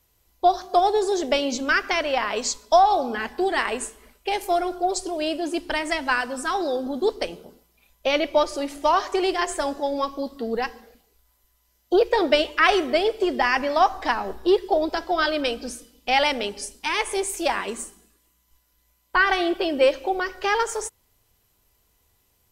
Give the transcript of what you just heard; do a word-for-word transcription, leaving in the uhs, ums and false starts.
por todos os bens materiais ou naturais que foram construídos e preservados ao longo do tempo. Ele possui forte ligação com uma cultura e também a identidade local e conta com alimentos, elementos essenciais para entender como aquela sociedade